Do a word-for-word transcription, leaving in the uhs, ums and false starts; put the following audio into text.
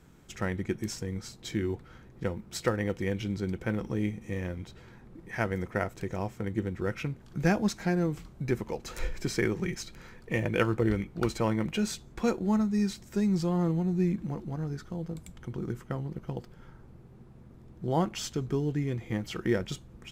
trying to get these things to, you know, starting up the engines independently and having the craft take off in a given direction. That was kind of difficult, to say the least. And everybody was telling him, just put one of these things on, one of the, what, what are these called? I completely forgot what they're called. Launch Stability Enhancer. Yeah, just